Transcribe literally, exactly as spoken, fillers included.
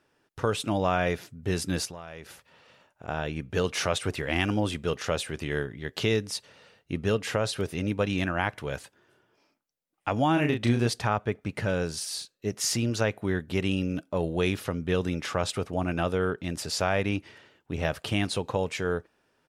personal life, business life. Uh, you build trust with your animals. You build trust with your, your kids. You build trust with anybody you interact with. I wanted to do this topic because it seems like we're getting away from building trust with one another in society. We have cancel culture.